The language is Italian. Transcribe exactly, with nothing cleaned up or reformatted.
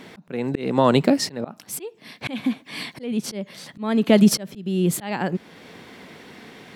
Prende Monica e se ne va. Sì, le dice, Monica dice a Phoebe, Sara...